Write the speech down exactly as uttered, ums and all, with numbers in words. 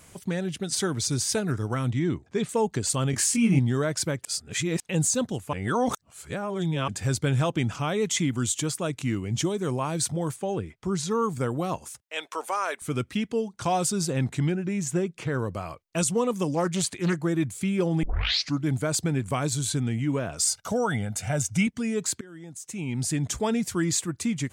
management services centered around you. They focus on exceeding your expectations and simplifying your Failing Out has been helping high achievers just like you enjoy their lives more fully, preserve their wealth, and provide for the people, causes, and communities they care about. As one of the largest integrated fee-only investment advisors in the U S, Corient has deeply experienced teams in twenty-three strategic